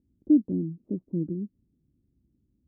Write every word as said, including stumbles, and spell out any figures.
"Good then," says Toby.